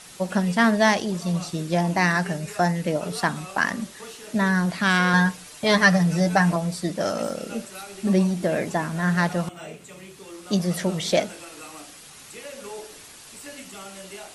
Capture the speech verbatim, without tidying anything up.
我可能像在疫情期间，大家可能分流上班，那他因为他可能是办公室的 leader 这样，那他就会一直出现。